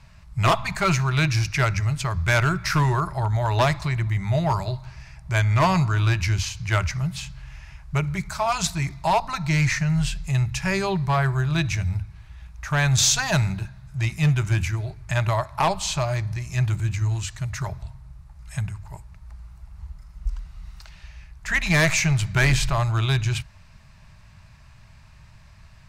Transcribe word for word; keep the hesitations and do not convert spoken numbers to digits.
Not because religious judgments are better, truer, or more likely to be moral than non-religious judgments, but because the obligations entailed by religion transcend the individual and are outside the individual's control. End of quote. Treating actions based on religious